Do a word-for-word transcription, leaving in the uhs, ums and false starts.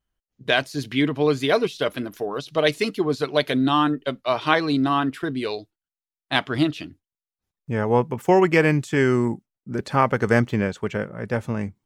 that's as beautiful as the other stuff in the forest. But I think it was like a non, a, a highly non-trivial apprehension. Yeah. Well, before we get into the topic of emptiness, which I, I definitely